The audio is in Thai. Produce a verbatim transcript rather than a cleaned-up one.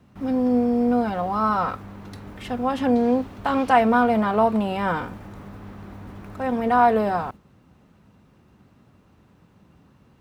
มันเหนื่อยแล้วว่าฉันว่าฉันตั้งใจมากเลยนะรอบนี้อ่ะก็ยังไม่ได้เลยอ่ะ